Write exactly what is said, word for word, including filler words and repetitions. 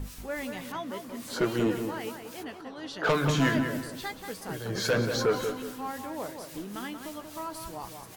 Wearing a helmet can save your life in a collision. Come to you. Check for signs. A sense of car doors. Be mindful of crosswalks.